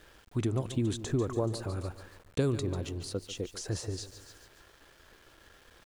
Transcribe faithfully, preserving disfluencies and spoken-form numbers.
We do not use two at once, however. Don't imagine such excesses.